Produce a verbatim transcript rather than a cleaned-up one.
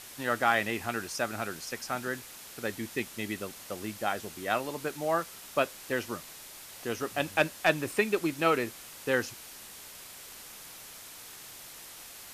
you know, a guy in eight hundred to seven hundred to six hundred, because I do think maybe the, the league guys will be out a little bit more, but there's room. There's room. And, and, and the thing that we've noted, there's